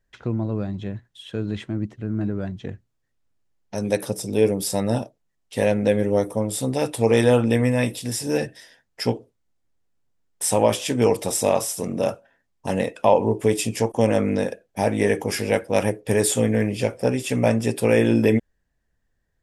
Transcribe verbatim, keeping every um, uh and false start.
Çıkılmalı bence. Sözleşme bitirilmeli bence. Ben de katılıyorum sana Kerem Demirbay konusunda. Torreira Lemina ikilisi de çok savaşçı bir orta saha aslında. Hani Avrupa için çok önemli. Her yere koşacaklar. Hep pres oyunu oynayacakları için bence Torreira